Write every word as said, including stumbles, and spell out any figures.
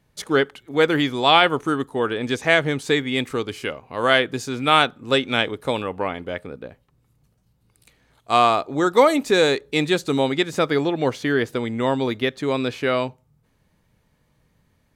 script, whether he's live or pre-recorded, and just have him say the intro of the show. All right, this is not Late Night with Conan O'Brien back in the day. Uh, we're going to, in just a moment, get to something a little more serious than we normally get to on the show.